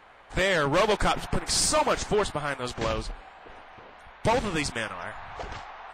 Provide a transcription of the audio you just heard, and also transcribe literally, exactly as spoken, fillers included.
There, RoboCop's putting so much force behind those blows. Both of these men are.